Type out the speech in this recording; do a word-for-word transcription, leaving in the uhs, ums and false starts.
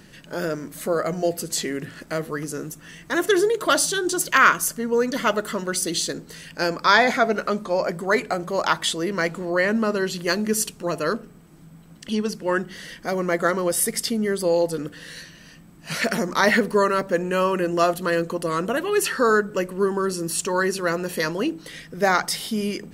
um, for a multitude of reasons. And if there's any question, just ask. Be willing to have a conversation. Um, I have an uncle, a great uncle, actually, my grandmother's youngest brother. He was born uh, when my grandma was sixteen years old, and Um, I have grown up and known and loved my Uncle Don, but I've always heard like rumors and stories around the family that he